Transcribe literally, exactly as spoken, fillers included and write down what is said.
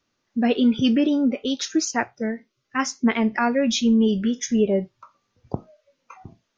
By inhibiting the H receptor, asthma and allergy may be treated.